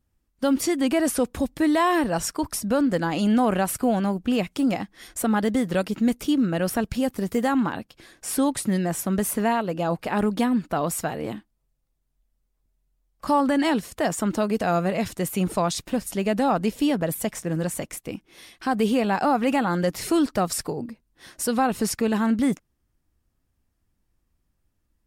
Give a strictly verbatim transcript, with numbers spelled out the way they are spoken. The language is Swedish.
De tidigare så populära skogsbönderna i norra Skåne och Blekinge som hade bidragit med timmer och salpeter till Danmark sågs nu mest som besvärliga och arroganta av Sverige. Karl den elfte, som tagit över efter sin fars plötsliga död i feber sextonhundrasextio, hade hela övriga landet fullt av skog. Så varför skulle han bli